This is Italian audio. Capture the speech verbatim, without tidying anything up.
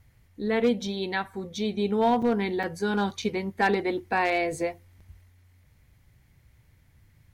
La regina fuggì di nuovo nella zona occidentale del paese.